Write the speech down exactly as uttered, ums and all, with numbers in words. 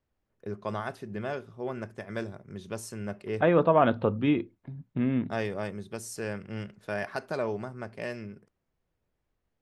القناعات في الدماغ هو انك تعملها، مش بس انك ايه. ايوه طبعا التطبيق. امم. ايوه ايوه، مش بس مم. فحتى لو مهما كان